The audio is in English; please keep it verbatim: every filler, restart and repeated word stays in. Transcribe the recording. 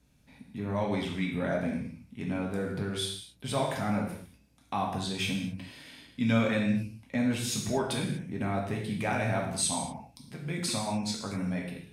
you're always re-grabbing. You know, there there's there's all kind of opposition, you know, and and there's support too. You know, I think you got to have the song. The big songs are going to make it.